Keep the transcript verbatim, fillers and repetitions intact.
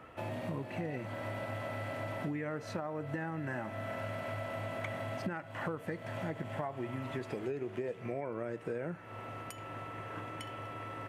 Okay, we are solid down now. It's not perfect. I could probably use just a little bit more right there.